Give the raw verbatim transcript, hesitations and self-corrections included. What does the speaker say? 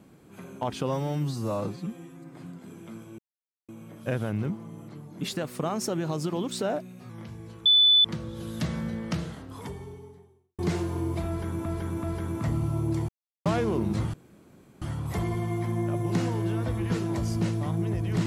parçalamamız lazım. Efendim. İşte Fransa bir hazır olursa